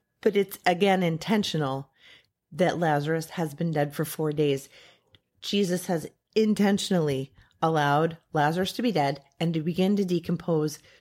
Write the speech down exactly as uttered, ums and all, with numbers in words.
But it's, again, intentional that Lazarus has been dead for four days. Jesus has intentionally allowed Lazarus to be dead and to begin to decompose